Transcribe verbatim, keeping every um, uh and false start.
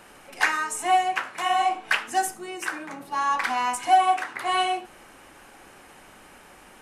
I say, hey, just squeeze through and fly past. Hey, hey.